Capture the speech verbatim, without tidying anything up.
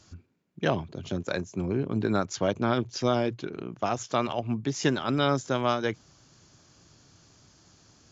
ja, dann stand es eins null und in der zweiten Halbzeit äh, war es dann auch ein bisschen anders. Da war der